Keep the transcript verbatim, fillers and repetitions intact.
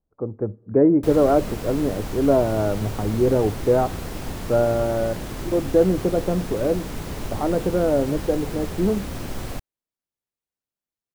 كنت جاي كده وقاعد تسألني أسئلة محيرة وبتاع، ف في قدامي كده كام سؤال. تعالى كده نبدأ نتناقش فيهم.